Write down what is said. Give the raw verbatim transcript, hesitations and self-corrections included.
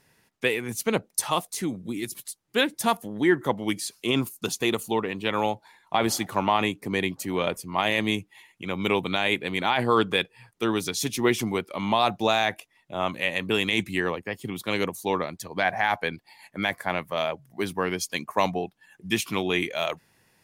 they, it's been a tough two weeks. It's been a tough, weird couple weeks in the state of Florida in general. Obviously, Carmani committing to uh, to Miami, you know, middle of the night. I mean, I heard that there was a situation with Ahmad Black um, and, and Billy Napier. Like, that kid was going to go to Florida until that happened. And that kind of uh, is where this thing crumbled. Additionally, uh,